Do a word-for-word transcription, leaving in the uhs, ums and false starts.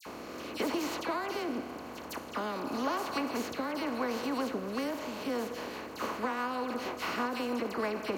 is he started, um, last week he started where he was with his crowd having the Great Good